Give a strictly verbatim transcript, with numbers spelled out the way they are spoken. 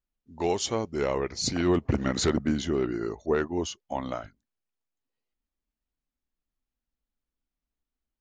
Goza de haber sido el primer servicio de videojuegos online.